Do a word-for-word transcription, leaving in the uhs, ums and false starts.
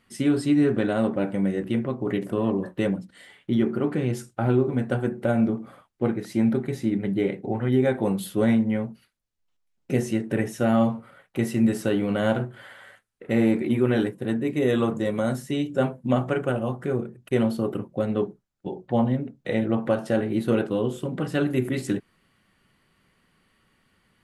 sí o sí desvelado para que me dé tiempo a cubrir todos los temas. Y yo creo que es algo que me está afectando porque siento que si me lle- uno llega con sueño, que si estresado, que sin desayunar, eh, y con el estrés de que los demás sí están más preparados que, que nosotros cuando po- ponen eh, los parciales y sobre todo son parciales difíciles.